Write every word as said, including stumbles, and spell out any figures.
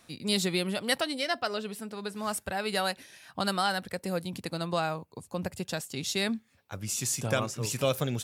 nie, že viem, že mňa to ani nenapadlo, že by som to vôbec mohla spraviť, ale ona mala napríklad tie hodinky, tak ona bola v kontakte častejšie. A vy ste si tam, vy ste telefónny